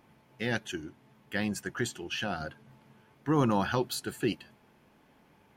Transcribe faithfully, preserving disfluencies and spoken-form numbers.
Errtu gains the crystal shard. Bruenor helps defeat